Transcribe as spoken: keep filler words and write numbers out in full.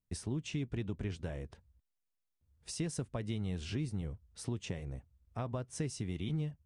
и случаи предупреждает. Все совпадения с жизнью случайны. Об отце Северине